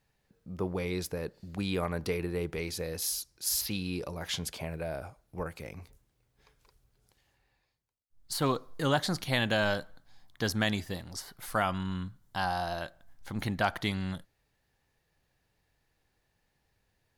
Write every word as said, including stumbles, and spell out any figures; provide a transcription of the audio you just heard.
the ways that we on a day-to-day basis see Elections Canada working? So Elections Canada does many things, from uh, from conducting